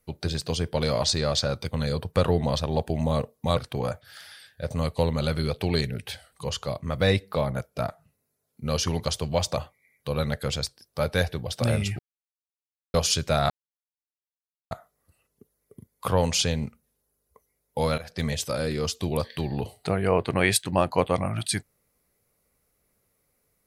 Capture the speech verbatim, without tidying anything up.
putti siis tosi paljon asiaa se, että kun ne joutui perumaan sen lopun Martueen, että noin kolme levyä tuli nyt, koska mä veikkaan, että ne olisi julkaistu vasta todennäköisesti, tai tehty vasta niin. ensi vuonna, jos sitä Crownsin oirehtimista ei olisi tuule tullut. Tuo on joutunut istumaan kotona nyt sitten.